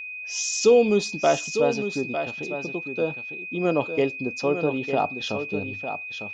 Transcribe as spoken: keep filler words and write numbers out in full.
So müssen beispielsweise so müssen für die Kaffeeprodukte immer noch geltende Zolltarife abgeschafft werden.